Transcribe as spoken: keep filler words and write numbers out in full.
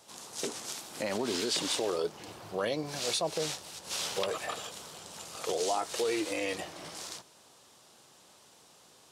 And what is this, some sort of ring or something? What? Little lock plate, and